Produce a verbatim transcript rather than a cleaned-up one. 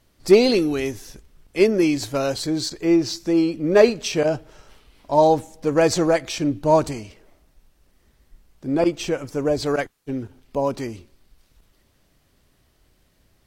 dealing with in these verses is the nature of the resurrection body. The nature of the resurrection body.